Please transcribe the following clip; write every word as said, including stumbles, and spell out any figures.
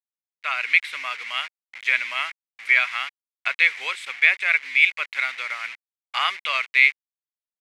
ਧਾਰਮਿਕ ਸਮਾਗਮਾਂ, ਜਨਮਾਂ, ਵਿਆਹਾਂ ਅਤੇ ਹੋਰ ਸੱਭਿਆਚਾਰਕ ਮੀਲ ਪੱਥਰਾਂ ਦੌਰਾਨ ਆਮ ਤੌਰ 'ਤੇ